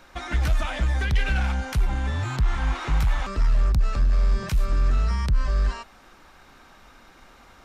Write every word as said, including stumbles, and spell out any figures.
Because I have figured it out.